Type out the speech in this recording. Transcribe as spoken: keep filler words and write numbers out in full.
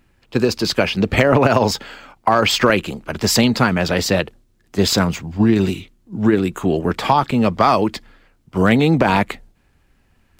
to this discussion. The parallels are striking. But at the same time, as I said, this sounds really, really cool. We're talking about bringing back